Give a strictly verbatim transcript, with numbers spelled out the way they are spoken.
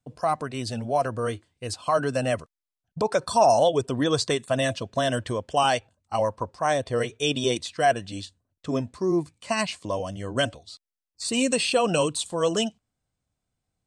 properties in Waterbury is harder than ever. Book a call with the Real Estate Financial Planner to apply our proprietary eighty-eight strategies to improve cash flow on your rentals. See the show notes for a link